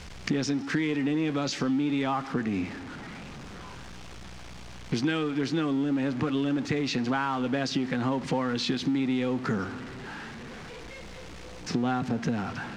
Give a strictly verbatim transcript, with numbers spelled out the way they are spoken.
He hasn't created any of us for mediocrity. There's no, there's no limit. He has put limitations. Wow, the best you can hope for is just mediocre. Let's laugh at that.